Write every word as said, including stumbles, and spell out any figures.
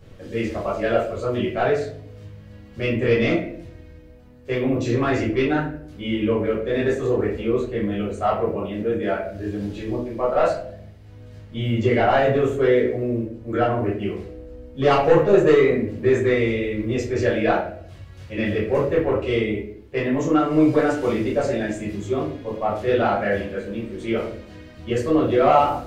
de discapacidad de las fuerzas militares. Me entrené, tengo muchísima disciplina y logré obtener estos objetivos que me los estaba proponiendo desde, desde muchísimo tiempo atrás, y llegar a ellos fue un, un gran objetivo. Le aporto desde, desde mi especialidad en el deporte, porque tenemos unas muy buenas políticas en la institución por parte de la rehabilitación inclusiva, y esto nos lleva